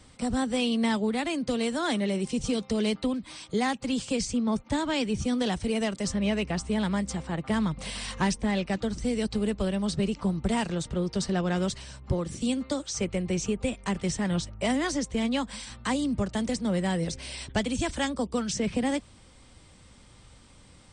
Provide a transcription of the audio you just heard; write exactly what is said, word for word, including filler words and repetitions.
Acaba de inaugurar en Toledo, en el edificio Toletun, la trigésima octava edición de la Feria de Artesanía de Castilla-La Mancha, Farcama. Hasta el catorce de octubre podremos ver y comprar los productos elaborados por ciento setenta y siete artesanos. Además, este año hay importantes novedades. Patricia Franco, consejera de